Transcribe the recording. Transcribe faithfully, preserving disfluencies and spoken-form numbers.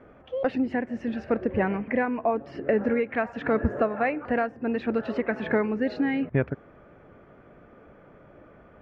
osiemdziesiąt artystyczne z fortepianu. Gram od drugiej klasy szkoły podstawowej. Teraz będę szła do trzeciej klasy szkoły muzycznej. Ja tak